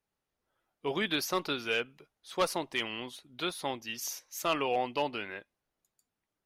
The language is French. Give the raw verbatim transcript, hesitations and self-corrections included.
Rue de Saint-Eusèbe, soixante et onze, deux cent dix Saint-Laurent-d'Andenay